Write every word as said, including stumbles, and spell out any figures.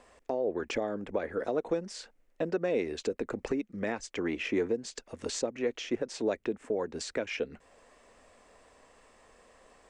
All were charmed by her eloquence and amazed at the complete mastery she evinced of the subject she had selected for discussion.